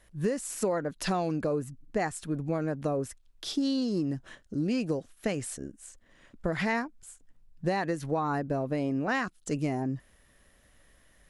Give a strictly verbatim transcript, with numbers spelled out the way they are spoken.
This sort of tone goes best with one of those keen, legal faces. Perhaps that is why Belvane laughed again.